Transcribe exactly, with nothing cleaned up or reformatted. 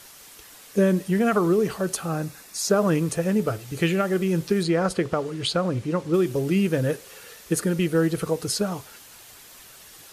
then you're going to have a really hard time selling to anybody because you're not going to be enthusiastic about what you're selling. If you don't really believe in it, it's going to be very difficult to sell.